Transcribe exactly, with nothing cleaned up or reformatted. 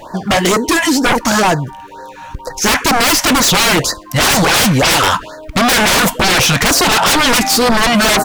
Mein Hintern ist noch dran. Sagt der Meister Bescheid. Ja, ja, ja. Nimm mal auf, Bursche. Kannst du mal einmal nicht so nennen,